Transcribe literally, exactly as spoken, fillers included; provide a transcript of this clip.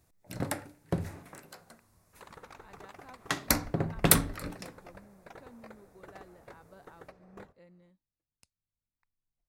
Aɖakago le abe gbemumu ke nunogo la le abe avumi ene.